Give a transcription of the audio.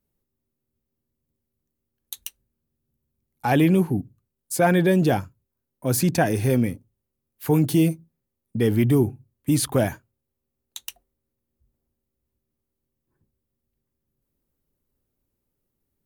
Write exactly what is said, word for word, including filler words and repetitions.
Ali Nuhu, Sani Danja, Osita Eheme, Funke, Davido, P-Square.